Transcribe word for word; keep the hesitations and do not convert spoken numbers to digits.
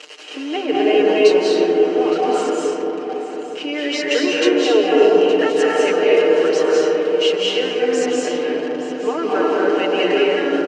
May have been able to once. Here's Drink to Know. That's a favorite.